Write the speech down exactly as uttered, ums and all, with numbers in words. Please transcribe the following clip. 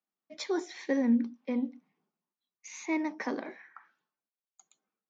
It was filmed in Cinecolor.